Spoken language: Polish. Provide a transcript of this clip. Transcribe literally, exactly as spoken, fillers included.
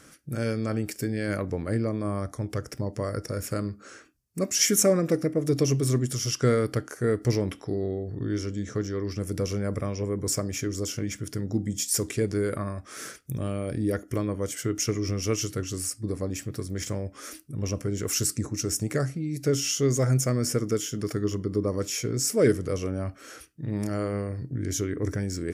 na LinkedInie albo maila na kontakt małpa kropka e t a f m. No przyświecało nam tak naprawdę to, żeby zrobić troszeczkę tak porządku, jeżeli chodzi o różne wydarzenia branżowe, bo sami się już zaczęliśmy w tym gubić co kiedy, a, a i jak planować przeróżne rzeczy, także zbudowaliśmy to z myślą, można powiedzieć, o wszystkich uczestnikach i też zachęcamy serdecznie do tego, żeby dodawać swoje wydarzenia, jeżeli organizuje